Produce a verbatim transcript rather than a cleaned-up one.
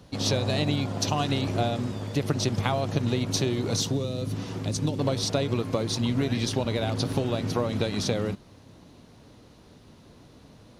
So that any tiny um, difference in power can lead to a swerve. And it's not the most stable of boats, and you really just want to get out to full length rowing, don't you, Sarah?